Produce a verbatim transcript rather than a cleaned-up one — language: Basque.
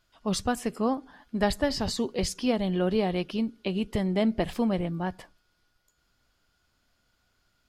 Ospatzeko, dasta ezazu ezkiaren lorearekin egiten den perfumeren bat.